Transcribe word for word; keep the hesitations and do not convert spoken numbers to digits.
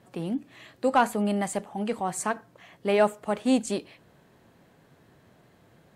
ting tuka sungin na sep hongki khosak layoff phot hi chi